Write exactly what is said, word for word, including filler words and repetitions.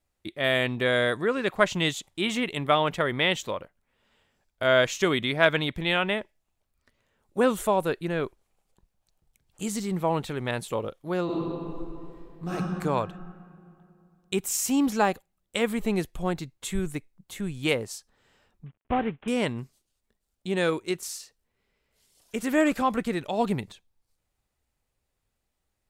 And uh, really the question is, is it involuntary manslaughter? Uh, Stewie, do you have any opinion on that? Well, Father, you know, is it involuntary manslaughter? Well, my God. It seems like everything is pointed to the to yes. But again, you know, it's it's a very complicated argument.